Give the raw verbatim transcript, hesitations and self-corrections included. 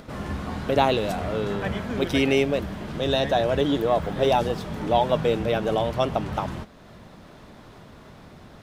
ไม่ได้เลยอ่ะเออเมื่อกี้นี้ไม่ไม่แน่ใจว่าได้ยินหรือเปล่าผมพยายามจะร้องกับเบนพยายามจะร้องท่อนต่ำๆ